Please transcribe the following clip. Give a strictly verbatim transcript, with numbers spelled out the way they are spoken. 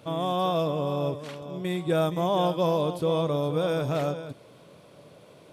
میگم آقا تو رو به حق